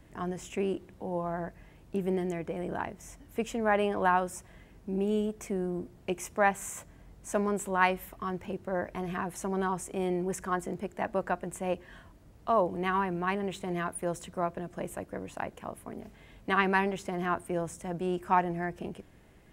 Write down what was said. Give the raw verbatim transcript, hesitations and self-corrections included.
on the street or even in their daily lives. Fiction writing allows me to express someone's life on paper and have someone else in Wisconsin pick that book up and say, oh, now I might understand how it feels to grow up in a place like Riverside, California. Now I might understand how it feels to be caught in hurricane.